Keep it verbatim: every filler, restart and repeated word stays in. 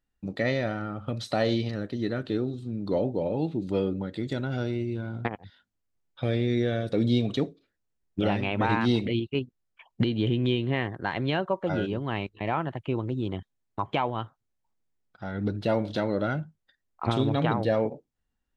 một cái ờ, homestay hay là cái gì đó kiểu gỗ gỗ vườn vườn mà kiểu cho nó hơi ờ, À, hơi ờ, tự nhiên một chút. vậy là Đấy, ngày về thiên ba nhiên. đi cái đi về thiên nhiên ha, là em nhớ có cái Ờ, gì ở ngoài ngày đó người ta kêu bằng cái gì nè, Mộc Châu hả? ờ, Bình Châu, Bình Châu rồi đó. Ờ, Xuống Mộc nóng Bình Châu. Châu.